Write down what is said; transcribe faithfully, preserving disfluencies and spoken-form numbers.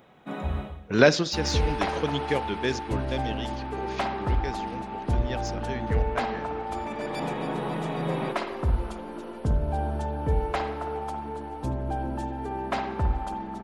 L'Association des chroniqueurs de baseball d'Amérique profite de l'occasion pour tenir sa réunion annuelle.